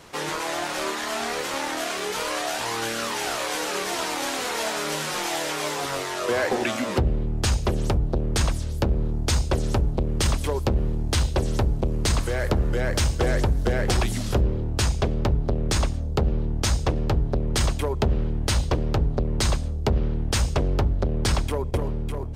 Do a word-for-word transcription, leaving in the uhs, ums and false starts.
Back to you. Throw back, back, back, back to you. Throw, throw, throw, throw.